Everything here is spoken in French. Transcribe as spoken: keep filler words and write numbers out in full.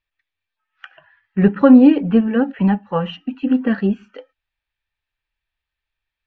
Le premier développe une approche utilitariste.